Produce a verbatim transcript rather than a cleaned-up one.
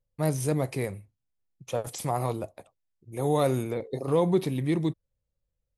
ما الزمكان. مش عارف تسمع عنها ولا لا؟ اللي هو ال- الرابط اللي بيربط